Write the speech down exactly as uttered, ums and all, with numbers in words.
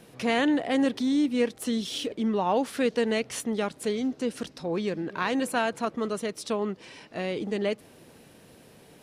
Kernenergie wird sich im Laufe der nächsten Jahrzehnte verteuern. Einerseits hat man das jetzt schon äh, in den letzten